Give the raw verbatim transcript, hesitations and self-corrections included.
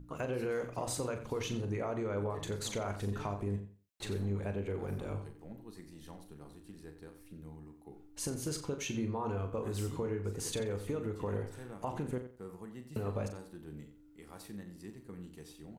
Editor, I'll select portions of the audio I want to extract and copy into a new editor window. Since this clip should be mono but was recorded with a stereo field recorder, I'll convert mono by